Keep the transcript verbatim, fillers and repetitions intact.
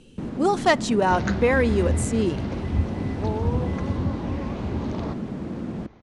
We'll fetch you out and bury you at sea.